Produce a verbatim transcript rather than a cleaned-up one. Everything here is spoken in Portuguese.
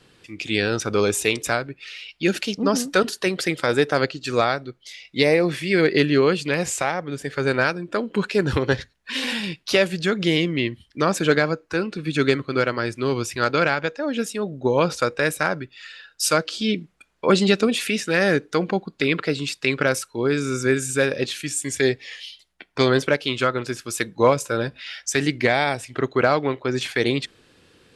Assim, criança, adolescente, sabe? E eu fiquei, nossa, Uhum. tanto tempo sem fazer, tava aqui de lado. E aí eu vi ele hoje, né? Sábado, sem fazer nada, então por que não, né? Que é videogame. Nossa, eu jogava tanto videogame quando eu era mais novo, assim, eu adorava. Até hoje, assim, eu gosto até, sabe? Só que hoje em dia é tão difícil, né? Tão pouco tempo que a gente tem para as coisas. Às vezes é, é difícil, assim, ser. Pelo menos pra quem joga, não sei se você gosta, né? Você ligar, assim, procurar alguma coisa diferente.